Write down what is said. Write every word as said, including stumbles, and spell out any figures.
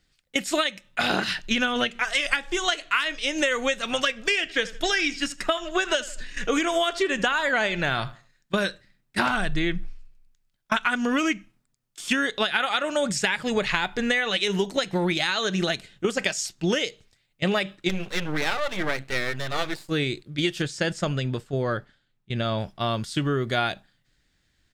it's like, uh, you know, like I, I feel like I'm in there with them. I'm like, Beatrice, please just come with us. We don't want you to die right now. But God, dude, I, I'm really curious. Like, I don't, I don't know exactly what happened there. Like, it looked like reality. Like, it was like a split, and like in in reality right there. And then obviously Beatrice said something before, you know, um, Subaru got